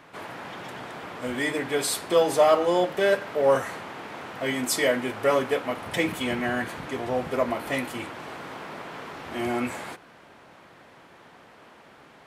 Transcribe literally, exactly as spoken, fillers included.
And it either just spills out a little bit, or you can see I just barely dip my pinky in there and get a little bit on my pinky. And